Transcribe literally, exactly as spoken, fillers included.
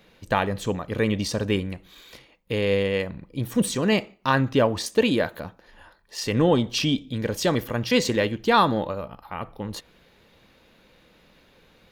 Italia, insomma, il Regno di Sardegna, eh, in funzione anti-austriaca. Se noi ci ingraziamo i francesi, li aiutiamo eh, a conseguire